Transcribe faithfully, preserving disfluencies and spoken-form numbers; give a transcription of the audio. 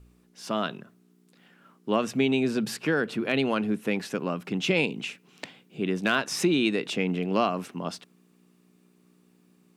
Son. Love's meaning is obscure to anyone who thinks that love can change. He does not see that changing love must